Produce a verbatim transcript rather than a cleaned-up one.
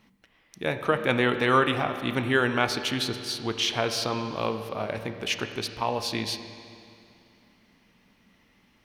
Yeah, correct. And they they already have. Even here in Massachusetts, which has some of, uh, I think, the strictest policies